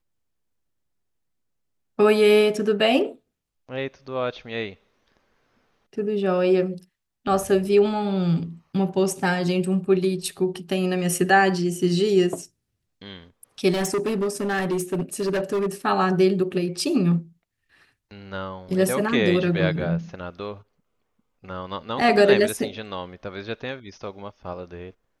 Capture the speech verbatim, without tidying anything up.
Oiê, tudo bem? Ei, tudo ótimo, e aí? Tudo jóia. Nossa, eu vi um- uma postagem de um político que tem na minha cidade esses dias, Hum, que ele é super bolsonarista. Você já deve ter ouvido falar dele, do Cleitinho? não. Ele é Ele é o quê aí senador de agora. B H? Senador? Não, não, não É, que eu me agora ele é, lembre assim se- de nome. Talvez já tenha visto alguma fala dele.